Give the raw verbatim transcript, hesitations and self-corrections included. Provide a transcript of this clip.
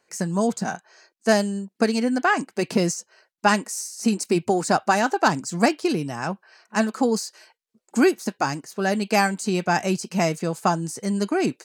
and mortar than putting it in the bank, because banks seem to be bought up by other banks regularly now. And of course, groups of banks will only guarantee about eighty k of your funds in the group.